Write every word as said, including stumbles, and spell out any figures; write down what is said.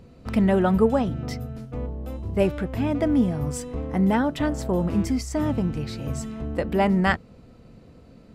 can no longer wait. They've prepared the meals and now transform into serving dishes that blend that